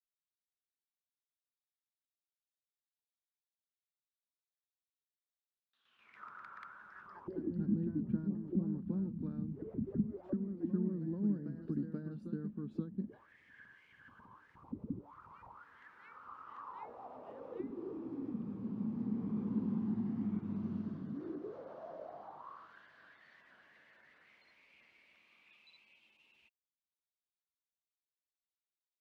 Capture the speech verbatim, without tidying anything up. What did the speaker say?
Maybe trying to form a funnel cloud. Sure was lowering pretty fast there for a second.